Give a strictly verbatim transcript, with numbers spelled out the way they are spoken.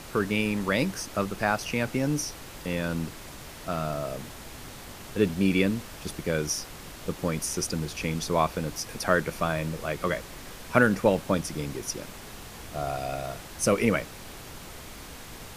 per game ranks of the past champions, and uh, I did median just because the points system has changed so often. It's it's hard to find, like, okay, one hundred twelve points a game gets you in. Uh, so anyway,